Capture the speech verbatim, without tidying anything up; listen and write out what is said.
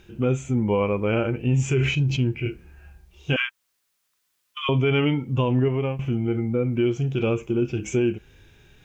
Bitmezsin bu arada yani Inception çünkü. Yani o dönemin damga vuran filmlerinden diyorsun ki rastgele çekseydim.